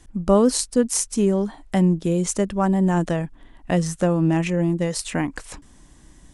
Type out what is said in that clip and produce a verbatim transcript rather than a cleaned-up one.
Both stood still and gazed at one another, as though measuring their strength.